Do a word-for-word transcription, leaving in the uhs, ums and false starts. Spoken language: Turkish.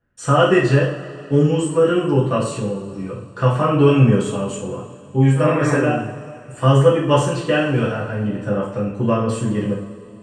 Sadece omuzların rotasyona uğruyor. Kafan dönmüyor sağa sola. O yüzden mesela fazla bir basınç gelmiyor herhangi bir taraftan kulağına su girme